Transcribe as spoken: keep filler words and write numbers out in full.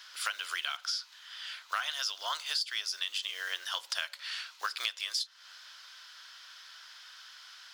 friend of Redox. Ryan has a long history as an engineer in health tech, working at the Institute